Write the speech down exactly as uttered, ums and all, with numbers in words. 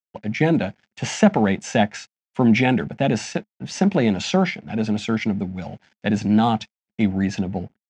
agenda to separate sex from gender. But that is si- simply an assertion. That is an assertion of the will. That is not a reasonable